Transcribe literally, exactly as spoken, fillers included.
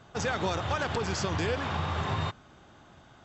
Mas é agora, olha a posição dele.